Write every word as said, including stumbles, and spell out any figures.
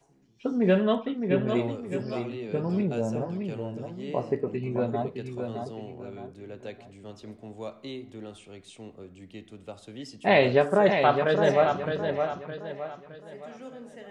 Se eu não me engano, não, se eu não me engano, Vous, não, se vous parlez eu euh, não me de engano, hasard não de me engano. Posso calendrier. ser que eu esteja Vous parlez de enganado, esteja enganado, quatre-vingts esteja ans euh, enganado. de l'attaque du vingtième convoi et de l'insurrection euh, du ghetto de Varsovie. Si tu me É, já permets. para, para preservar, preservar, preservar. C'est toujours une cérémonie.